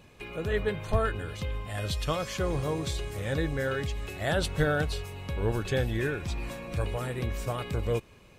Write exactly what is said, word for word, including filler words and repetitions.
They've been partners as talk show hosts and in marriage, as parents for over ten years, providing thought-provoking